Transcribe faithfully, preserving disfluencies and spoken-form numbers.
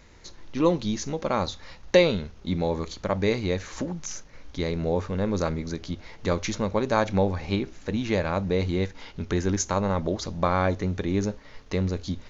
de longuíssimo prazo. Tem imóvel aqui para B R F Foods, que é imóvel, né, meus amigos, aqui de altíssima qualidade, imóvel refrigerado, B R F, empresa listada na bolsa, baita empresa. Temos aqui